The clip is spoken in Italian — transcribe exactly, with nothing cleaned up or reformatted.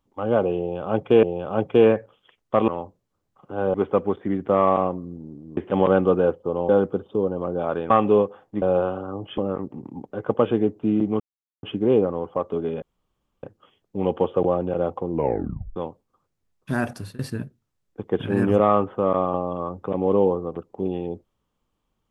magari anche, anche parlano eh, questa possibilità mh, che stiamo avendo adesso, no? Le persone magari quando eh, non ci- è capace che ti, non ci credano il fatto che uno possa guadagnare anche online, no? Certo, sì, sì, Perché è c'è vero. un'ignoranza clamorosa, per cui